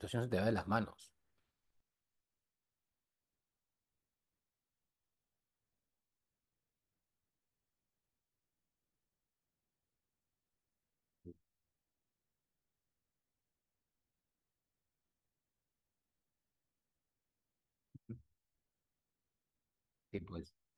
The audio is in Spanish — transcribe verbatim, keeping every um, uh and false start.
situación se te va de las manos. Sí, pues.